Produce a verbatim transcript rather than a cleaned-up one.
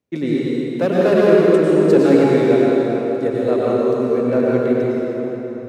ಇಲ್ಲಿ ತರಕಾರಿ ಚೆನ್ನಾಗಿರಲಿಲ್ಲ, ಎಲ್ಲ ಬಂದು ಬೆಂಡ ಕಟ್ಟಿದೆ.